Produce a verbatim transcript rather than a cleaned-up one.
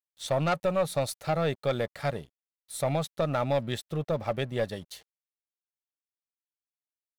ସନାତନ ସଂସ୍ଥାର ଏକ ଲେଖାରେ ସମସ୍ତ ନାମ ବିସ୍ତୃତ ଭାବେ ଦିଆଯାଇଛି ।